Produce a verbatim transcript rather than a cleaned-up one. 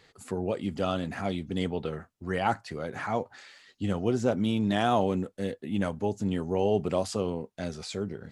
for what you've done and how you've been able to react to it. How, you know, what does that mean now? And, uh, you know, both in your role, but also as a surgeon?